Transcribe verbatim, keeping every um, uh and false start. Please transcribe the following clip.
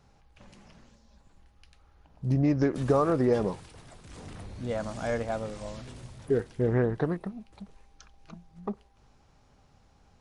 Do you need the gun or the ammo? The ammo. I already have a revolver. Here, here, here. Come here, come here. Come here.